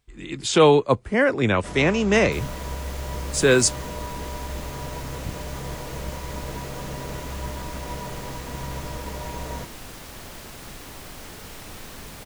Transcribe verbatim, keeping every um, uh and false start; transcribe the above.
so apparently now Fannie Mae says